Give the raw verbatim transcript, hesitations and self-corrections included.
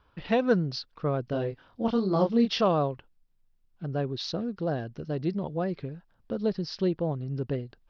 "Heavens!" cried they, "what a lovely child!" And they were so glad that they did not wake her, but let her sleep on in the bed.